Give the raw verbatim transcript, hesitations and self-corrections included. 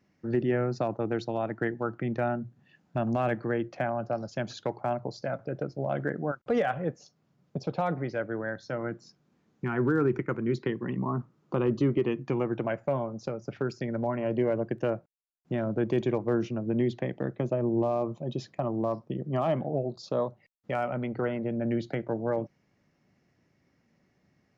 videos, although there's a lot of great work being done. Um, a lot of great talent on the San Francisco Chronicle staff that does a lot of great work. But yeah, it's it's photography's everywhere. So it's, you know, I rarely pick up a newspaper anymore, but I do get it delivered to my phone. So it's the first thing in the morning I do. I look at the, you know, the digital version of the newspaper because I love, I just kind of love the, you know, I'm old, so yeah, I'm ingrained in the newspaper world.